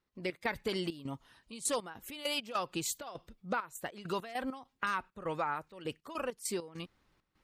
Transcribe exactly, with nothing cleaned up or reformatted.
del cartellino. Insomma, fine dei giochi, stop, basta. Il governo ha approvato le correzioni